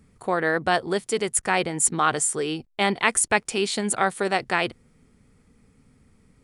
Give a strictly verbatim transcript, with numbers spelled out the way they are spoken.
quarter but lifted its guidance modestly, and expectations are for that guidance